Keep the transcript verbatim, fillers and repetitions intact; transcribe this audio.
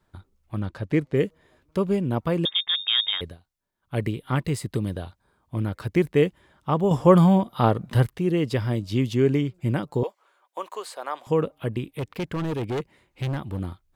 ᱚᱱᱟ ᱠᱷᱟᱹᱛᱤᱨ ᱛᱮ ᱛᱚᱵᱮ ᱱᱟᱯᱟᱭ ᱞᱮᱠᱟ ᱟᱹᱰᱤ ᱟᱸᱴᱮ ᱥᱤᱛᱩᱝ ᱮᱫᱟ᱾ ᱚᱱᱟ ᱠᱷᱟᱹᱛᱤᱨ ᱛᱮ ᱟᱵᱚ ᱦᱚᱲ ᱦᱚᱸ ᱟᱨ ᱫᱷᱟᱹᱨᱛᱤ ᱨᱮ ᱡᱟᱦᱟᱸᱭ ᱡᱤᱵᱽᱡᱤᱭᱟᱹᱞᱤ ᱦᱮᱱᱟᱜ ᱠᱚ ᱩᱱᱠᱩ ᱥᱟᱱᱟᱢ ᱦᱚᱲ ᱟᱹᱰᱤ ᱮᱴᱠᱮᱴᱚᱬᱮ ᱨᱮᱜᱮ ᱦᱮᱱᱟᱜ ᱵᱚᱱᱟ᱾